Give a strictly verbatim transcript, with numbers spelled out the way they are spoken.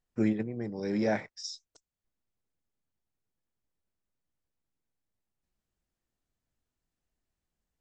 incluir en mi menú de viajes.